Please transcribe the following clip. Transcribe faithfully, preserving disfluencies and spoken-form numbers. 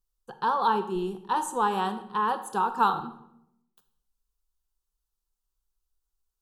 The L I B S Y N ads dot com.